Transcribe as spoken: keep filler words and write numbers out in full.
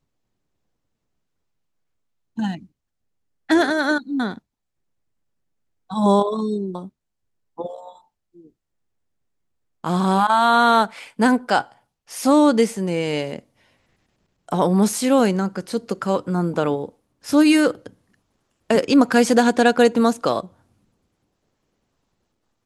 はい。うんうんうんうん。おー。おー。ああ、なんか、そうですね。あ、面白い。なんかちょっとか、なんだろう。そういう、え、今会社で働かれてますか？